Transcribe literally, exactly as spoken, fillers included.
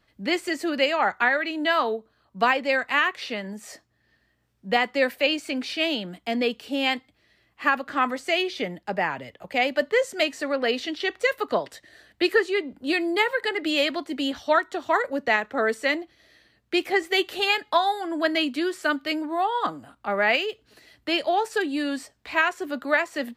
This is who they are. I already know by their actions that they're facing shame and they can't have a conversation about it, okay? But this makes a relationship difficult because you, you're never going to be able to be heart to heart with that person because they can't own when they do something wrong, all right? They also use passive-aggressive